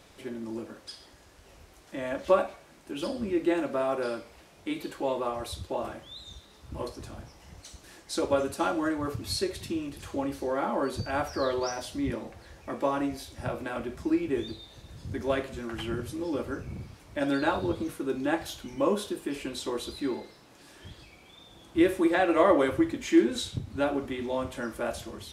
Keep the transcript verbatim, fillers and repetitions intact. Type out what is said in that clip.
in the liver. And, but there's only, again, about a eight to twelve hour supply most of the time. So by the time we're anywhere from sixteen to twenty-four hours after our last meal, our bodies have now depleted the glycogen reserves in the liver, and they're now looking for the next most efficient source of fuel. If we had it our way, if we could choose, that would be long-term fat stores.